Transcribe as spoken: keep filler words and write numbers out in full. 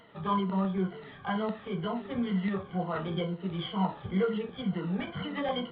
dans les banlieues, annoncer dans ces mesures pour l'égalité des chances l'objectif de maîtriser la lecture.